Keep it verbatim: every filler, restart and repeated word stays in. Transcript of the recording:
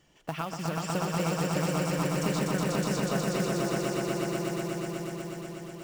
The houses are so big that there's competition.